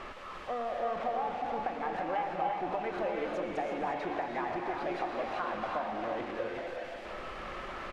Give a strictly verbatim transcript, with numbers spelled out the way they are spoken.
เออเออเพราะว่ากูแต่งงานครั้งแรกเนาะกูก็ไม่เคยสนใจร้านชุดแต่งงานที่กูเคยขับรถผ่านมาก่อนเลย